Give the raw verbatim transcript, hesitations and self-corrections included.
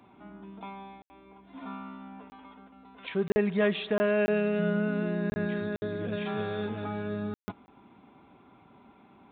چو دل گشتم